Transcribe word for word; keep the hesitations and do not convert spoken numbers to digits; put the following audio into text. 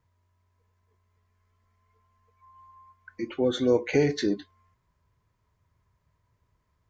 It was located